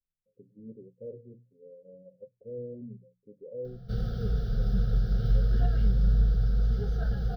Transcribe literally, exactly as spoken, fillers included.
تدوير وتارجت وارقام وكي بي اي.